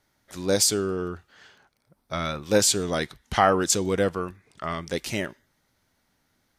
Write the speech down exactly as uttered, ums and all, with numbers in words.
lesser, uh, lesser like pirates or whatever, um, that can't